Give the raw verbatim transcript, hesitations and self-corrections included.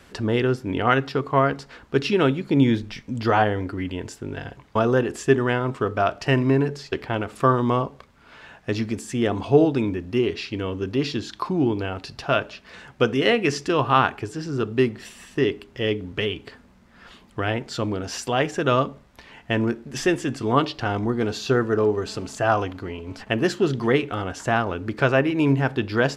tomatoes and the artichoke hearts, but you know, you can use drier ingredients than that. I let it sit around for about ten minutes to kind of firm up. As you can see, I'm holding the dish. You know, the dish is cool now to touch, but the egg is still hot because this is a big, thick egg bake, right? So I'm going to slice it up, and with, since it's lunchtime, we're going to serve it over some salad greens. And this was great on a salad because I didn't even have to dress